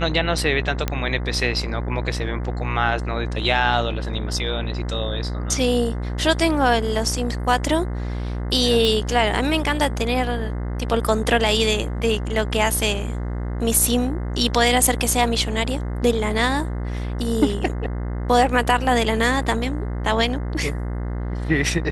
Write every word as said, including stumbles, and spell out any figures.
no, ya no se ve tanto como N P C, sino como que se ve un poco más, ¿no? Detallado, las animaciones y todo eso, ¿no? Sí, yo tengo el- los Sims cuatro Ya. y claro, a mí me encanta tener tipo el control ahí de, de lo que hace mi Sim y poder hacer que sea millonaria de la nada y poder matarla de la nada también, está bueno. Sí, sí.